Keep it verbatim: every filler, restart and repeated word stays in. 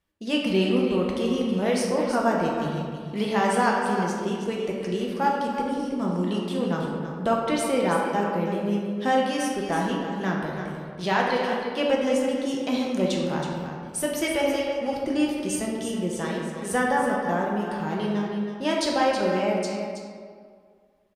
یہ گھریلو ٹوٹکے ہی مرض کو ہوا دیتے ہیں، لہٰذا آپ کے نزدیک کوئی تکلیف خواہ کتنی ہی معمولی کیوں نہ ہو، ڈاکٹر سے رابطہ کرنے میں ہرگز کوتاہی نہ برتیں۔ یاد رکھیں کہ بدہضمی کی اہم وجوہات: سب سے پہلے مختلف قسم کی غذائیں زیادہ مقدار میں کھا لینا یا چبائے بغیر